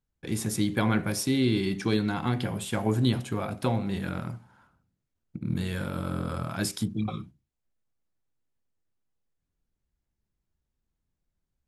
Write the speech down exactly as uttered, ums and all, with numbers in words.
Et ça s'est hyper mal passé. Et tu vois, il y en a un qui a réussi à revenir, tu vois, attends, mais, euh, mais euh, à ce qui.